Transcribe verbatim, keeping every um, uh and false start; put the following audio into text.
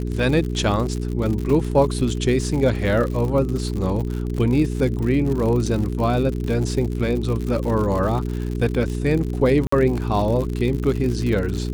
Then it chanced, when Blue Fox was chasing a hare over the snow, beneath the green rose and violet dancing flames of the aurora, that a thin quavering howl came to his ears.